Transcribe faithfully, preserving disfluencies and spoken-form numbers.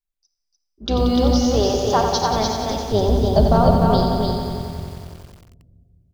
Do you say such nasty things about me?